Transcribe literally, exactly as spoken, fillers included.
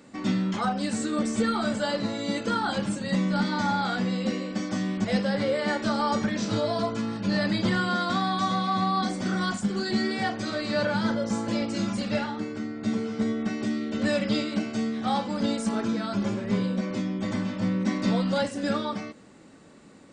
А внизу все залито цветами. Это лето пришло для меня. Здравствуй, лето, я рада встретить тебя. Нырни, окунись в океан, нырни. Он возьмет